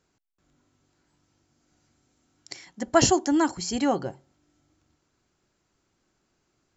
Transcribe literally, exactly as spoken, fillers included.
да пошел ты нахуй серега